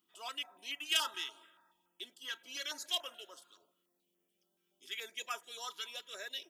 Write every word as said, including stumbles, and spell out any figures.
Electronic media में इनकी appearance का बंदोबस्त करो, इसलिए इनके पास कोई और जरिया तो है नहीं।